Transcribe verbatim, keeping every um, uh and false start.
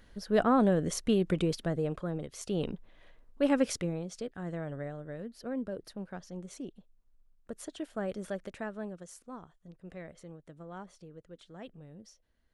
As we all know the speed produced by the employment of steam, we have experienced it either on railroads or in boats when crossing the sea. But such a flight is like the traveling of a sloth in comparison with the velocity with which light moves.